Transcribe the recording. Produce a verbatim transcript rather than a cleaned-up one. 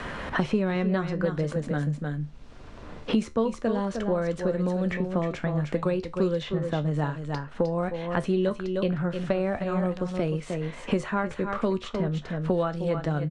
I fear I am not a good businessman. He spoke the last words with a momentary faltering at the great foolishness of his act, for, as he looked in her fair and honourable face, his heart reproached him for what he had done.